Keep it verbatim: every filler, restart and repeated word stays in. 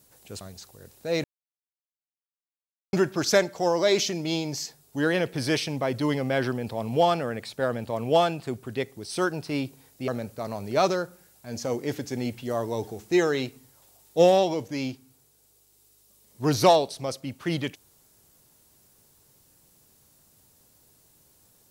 just sine squared theta. one hundred percent correlation means we're in a position by doing a measurement on one or an experiment on one to predict with certainty the experiment done on the other. And so if it's an E P R local theory, all of the results must be predetermined.